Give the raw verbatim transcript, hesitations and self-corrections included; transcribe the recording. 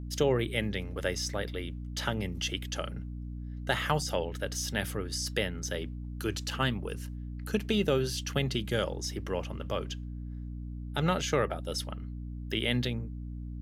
story ending with a slightly tongue-in-cheek tone. The household that Snaefru spends a good time with could be those twenty girls he brought on the boat. I'm not sure about this one. The ending